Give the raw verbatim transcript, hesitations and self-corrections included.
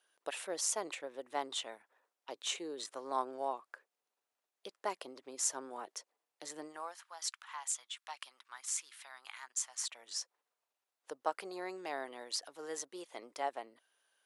but for a center of adventure, I choose the long walk. It beckoned me somewhat, as the Northwest Passage beckoned my seafaring ancestors, the buccaneering mariners of Elizabethan Devon,